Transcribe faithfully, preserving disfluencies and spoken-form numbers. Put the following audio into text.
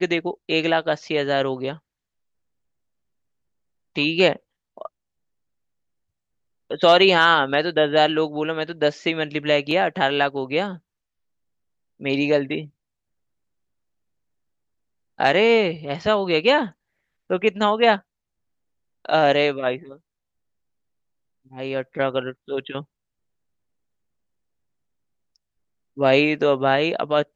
कि देखो एक लाख अस्सी हजार हो गया, ठीक है। सॉरी, हाँ मैं तो दस हजार लोग बोला, मैं तो दस से मल्टीप्लाई किया, अठारह लाख हो गया, मेरी गलती। अरे ऐसा हो गया क्या? तो कितना हो गया? अरे भाई साहब, भाई अठारह करोड़, सोचो। भाई तो भाई अब